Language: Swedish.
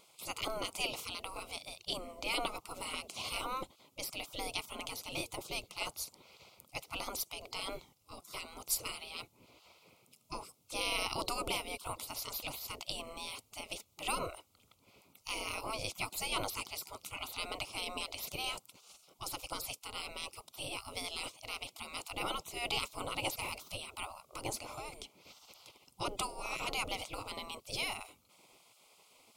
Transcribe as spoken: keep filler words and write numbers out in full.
Så ett annat tillfälle då var vi i Indien och var på väg hem. Vi skulle flyga från en ganska liten flygplats ut på landsbygden och hem mot Sverige. Och, och då blev ju kronprinsessan slussad in i ett V I P-rum. Hon gick ju också igenom säkerhetskontroll och sådär, men det sker ju mer diskret. Och så fick hon sitta där med en kopp te och vila i det här V I P-rummet. Och det var nog tur det, för hon hade ganska hög feber och var ganska sjuk. Och då hade jag blivit lovad en intervju.